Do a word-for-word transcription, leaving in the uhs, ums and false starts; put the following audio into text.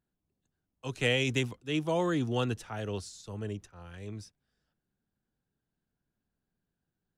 Okay, they've they've already won the title so many times.